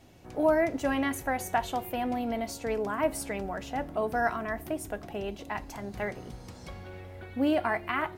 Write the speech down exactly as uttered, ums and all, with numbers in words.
Or join us for a special Family Ministry live stream worship over on our Facebook page at ten thirty. We are at